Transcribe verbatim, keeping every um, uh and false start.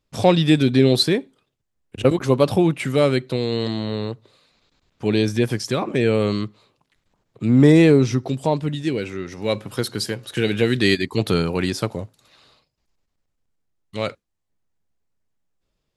prends l'idée de dénoncer. J'avoue que je vois pas trop où tu vas avec ton... pour les S D F, et cetera. Mais, euh, mais euh, je comprends un peu l'idée, ouais, je, je vois à peu près ce que c'est. Parce que j'avais déjà vu des, des comptes euh, relier ça, quoi. Ouais.